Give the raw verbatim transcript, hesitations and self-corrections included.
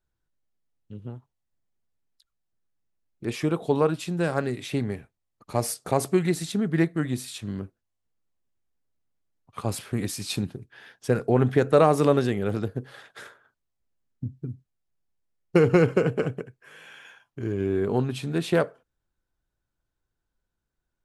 Hı hı. Ya şöyle kollar için de hani şey mi? Kas, kas bölgesi için mi, bilek bölgesi için mi? Kas bölgesi için. Sen olimpiyatlara hazırlanacaksın herhalde. Ee, onun için de şey yap.